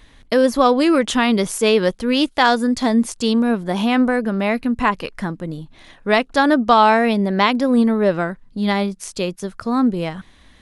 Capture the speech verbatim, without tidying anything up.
It was while we were trying to save a three thousand ton steamer of the Hamburg American Packet Company, wrecked on a bar in the Magdalena River, United States of Colombia.